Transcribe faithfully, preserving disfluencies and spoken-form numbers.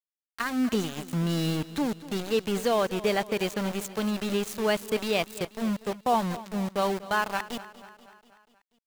Anglismi. Tutti gli episodi della serie sono disponibili su sbs punto com punto au barra